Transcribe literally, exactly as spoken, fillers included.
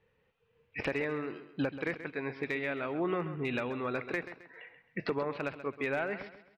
estarían la tres pertenecería a la uno y la uno a la tres. Esto, vamos a las propiedades